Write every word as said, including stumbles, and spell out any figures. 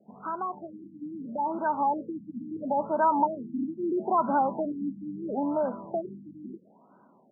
आमाले बाहिर हलको सिटमा बसेर म भित्र भएको मान्छे उनले